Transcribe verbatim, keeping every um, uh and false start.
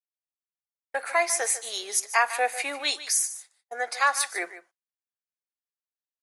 The crisis eased after a few weeks, and the task group